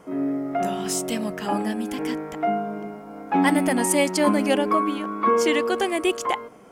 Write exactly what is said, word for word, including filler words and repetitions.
どうしても顔が見たかった。あなたの成長の喜びを知ることができた。